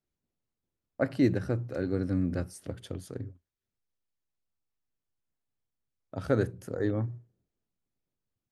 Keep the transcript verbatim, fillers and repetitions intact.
أكيد أخذت algorithm data structures. أيوة أخذت، أيوة.